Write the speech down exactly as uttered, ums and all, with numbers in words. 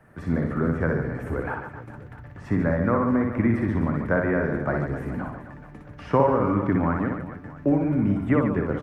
sin la influencia de Venezuela, sin la enorme crisis humanitaria del país vecino. Solo en el último año, un millón de personas